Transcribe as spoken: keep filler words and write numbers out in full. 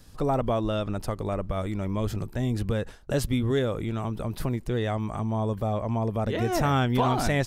a lot about love, and I talk a lot about, you know, emotional things, but let's be real, you know, I'm, I'm twenty-three, I'm I'm all about I'm all about a yeah, good time, you fun. know what I'm saying?